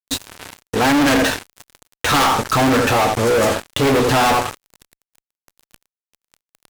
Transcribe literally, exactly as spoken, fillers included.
laminate top, countertop, or a tabletop